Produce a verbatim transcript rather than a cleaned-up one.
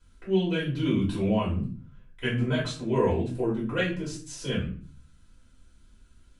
What will they do to one in the next world for the greatest sin?